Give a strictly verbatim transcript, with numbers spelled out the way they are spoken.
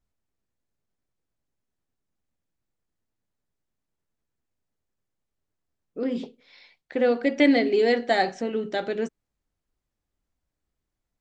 Uy, creo que tener libertad absoluta, pero